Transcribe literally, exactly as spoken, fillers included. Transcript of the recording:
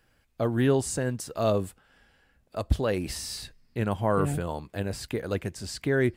a real sense of a place in a horror yeah. film and a scare, like it's a scary,